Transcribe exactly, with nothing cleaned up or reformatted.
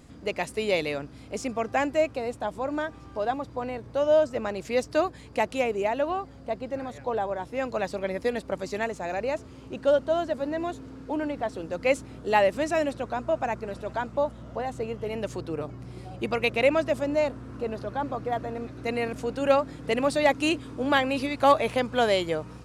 de Castilla y León. Es importante que de esta forma podamos poner todos de manifiesto que aquí hay diálogo, que aquí tenemos colaboración con las organizaciones profesionales agrarias y que todos defendemos un único asunto, que es la defensa de nuestro campo para que nuestro campo pueda seguir teniendo futuro. Y porque queremos defender que nuestro campo quiera tener futuro, tenemos hoy aquí un magnífico ejemplo de ello.